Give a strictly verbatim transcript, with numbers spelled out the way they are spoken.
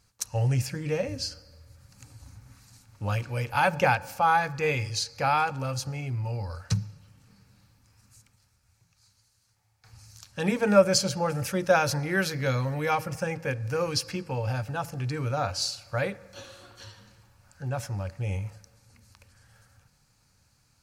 Only three days? Lightweight. I've got five days. God loves me more. And even though this was more than three thousand years ago, and we often think that those people have nothing to do with us, right? They're nothing like me.